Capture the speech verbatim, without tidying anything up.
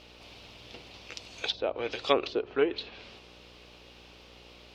Start with the concert flute.